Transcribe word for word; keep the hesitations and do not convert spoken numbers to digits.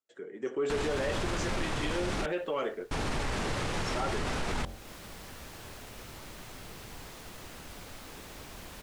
E depois da dialética você aprendia a retórica, sabe?